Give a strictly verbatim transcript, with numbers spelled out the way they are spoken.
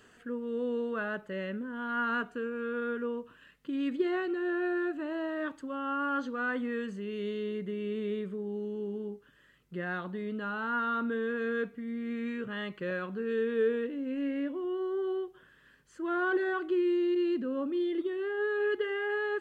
Flots à tes matelots qui viennent vers toi, joyeux et dévots. Garde une âme pure, un cœur de héros, sois leur guide au milieu des